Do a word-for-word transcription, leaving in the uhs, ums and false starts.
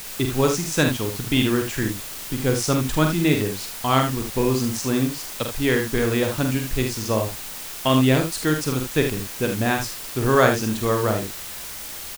It was essential to beat a retreat, because some twenty natives, armed with bows and slings, appeared barely a hundred paces off, on the outskirts of a thicket that masked the horizon to our right.